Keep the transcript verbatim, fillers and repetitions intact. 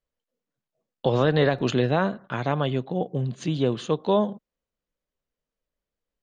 Oden erakusle da Aramaioko Untzilla auzoko